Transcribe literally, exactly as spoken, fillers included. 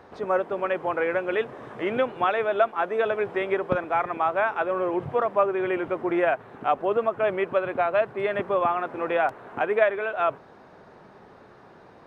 மருத்துவமனை போன்ற இடங்களில் இன்னும் மழை வெள்ளம் அதிக அளவில் தேங்கியிருப்பதன் காரணமாக அதனுடைய உட்புற பகுதிகளில் இருக்கக்கூடிய பொதுமக்களை மீட்பதற்காக தீயணைப்பு வாகனத்தினுடைய அதிகாரிகள்